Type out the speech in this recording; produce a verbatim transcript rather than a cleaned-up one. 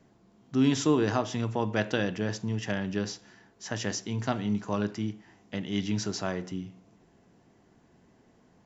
doing so will help Singapore better address new challenges such as income inequality and ageing society